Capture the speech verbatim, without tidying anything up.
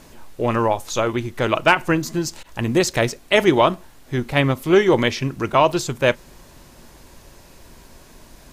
on or off. So we could go like that, for instance, and in this case, everyone who came and flew your mission, regardless of their